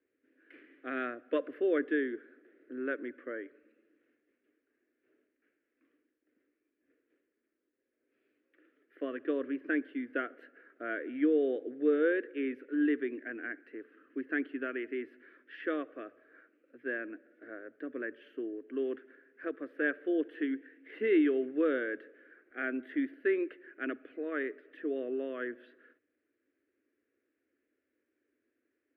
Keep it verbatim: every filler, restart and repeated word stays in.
Uh, but before I do, let me pray. Father God, we thank you that uh, your word is living and active. We thank you that it is sharper than a double-edged sword. Lord, help us therefore to hear your word and to think and apply it to our lives